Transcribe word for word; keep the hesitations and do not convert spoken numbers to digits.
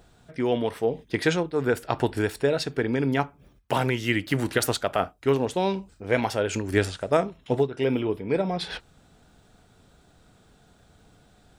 κάτι όμορφο και ξέρεις από, το, από τη Δευτέρα σε περιμένει μια πανηγυρική βουτιά στα σκατά. Και ως γνωστόν δεν μας αρέσουν βουτιές στα σκατά, οπότε κλαίμε λίγο τη μοίρα μας.